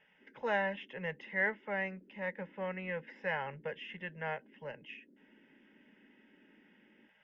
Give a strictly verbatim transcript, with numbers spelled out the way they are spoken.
clashed in a terrifying cacophony of sound, but she did not flinch.